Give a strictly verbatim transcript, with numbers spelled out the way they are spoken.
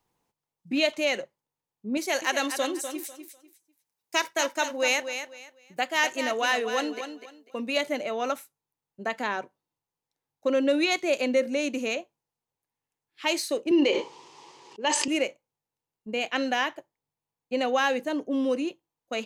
biyeteɗo Michel Adamson kartal Cap Vert Dakar ina wawi wonde ko biyaten e wolof Dakaru kono no wiyete e nder leydi he hayso inde laslire nde andaka ina wawi tan ummori koye